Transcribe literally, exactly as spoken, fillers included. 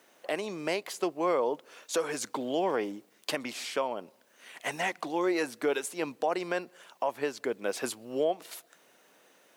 And he makes the world so his glory can be shown. And that glory is good. It's the embodiment of his goodness, his warmth,